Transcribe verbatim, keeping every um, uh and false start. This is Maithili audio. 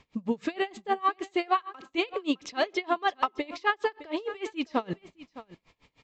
बुफे रेस्तरांक सेवा अतेक नीक छल जे हमर अपेक्षा सँ कहीं बेसी छल।